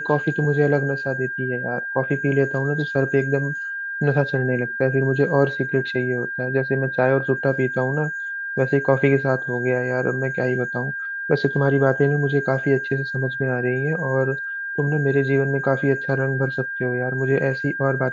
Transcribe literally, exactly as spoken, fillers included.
Coffee तो मुझे अलग नशा देती है यार। कॉफी पी लेता हूँ ना तो सर पे एकदम नशा चढ़ने लगता है, फिर मुझे और सिगरेट चाहिए होता है। जैसे मैं चाय और सुट्टा पीता हूँ ना, वैसे ही कॉफी के साथ हो गया यार। अब मैं क्या ही बताऊँ। वैसे तुम्हारी बातें ना मुझे काफी अच्छे से समझ में आ रही हैं, और तुम ना मेरे जीवन में काफी अच्छा रंग भर सकते हो यार। मुझे ऐसी और बात